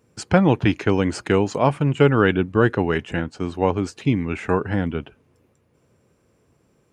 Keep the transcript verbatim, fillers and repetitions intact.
His penalty-killing skills often generated breakaway chances while his team was short-handed.